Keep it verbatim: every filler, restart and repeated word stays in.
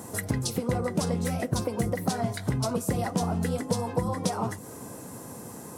You think we're apologetic? I think we're defiant. Mommy say I gotta be a go, go getter.